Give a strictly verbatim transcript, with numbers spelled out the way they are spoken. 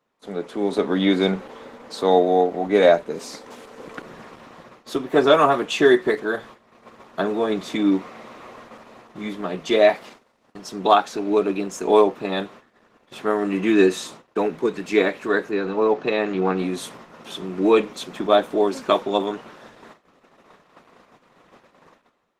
some of the tools that we're using. So we'll, we'll get at this. So because I don't have a cherry picker, I'm going to use my jack and some blocks of wood against the oil pan. Just remember, when you do this, don't put the jack directly on the oil pan. You want to use some wood, some two by fours, a couple of them.